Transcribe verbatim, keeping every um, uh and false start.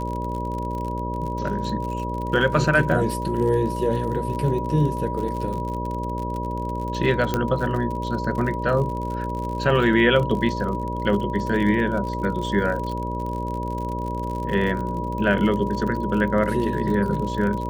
Vale, sí. Suele pasar acá. Pues tú lo ves ya geográficamente y está conectado. Sí, acá suele pasar lo mismo. O sea, está conectado. O sea, lo divide la autopista. La, la autopista divide las, las dos ciudades. Eh, la, la autopista principal de acá, Barranquilla, sí, divide las dos ciudades.